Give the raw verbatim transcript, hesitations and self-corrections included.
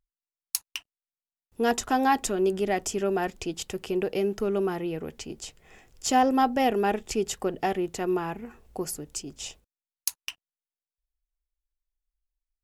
Ng'ato ka ng'ato nigi ratiro mar tich to kendo en thuolo mar yiero tich. Chal maber mar tich kod arita mar koso tich.